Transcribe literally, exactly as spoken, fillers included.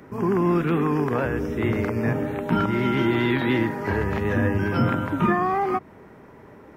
පුරුවසින ජීවිතයයි